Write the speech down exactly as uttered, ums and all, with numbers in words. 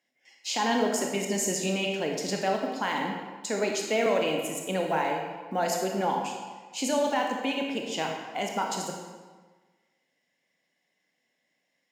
Shannon looks at businesses uniquely to develop a plan to reach their audiences in a way most would not. She's all about the bigger picture as much as the